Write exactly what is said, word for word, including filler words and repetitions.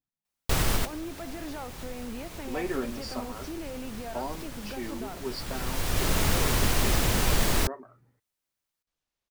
Он не поддержал своим весом и авторитетом усилия Лиги арабских государств.